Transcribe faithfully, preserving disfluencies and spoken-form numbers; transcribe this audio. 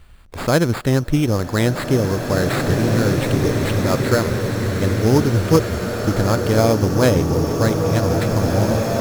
The sight of a stampede on a grand scale requires steady nerves to witness without tremor, and woe to the footman who cannot get out of the way while the frightened animals come along.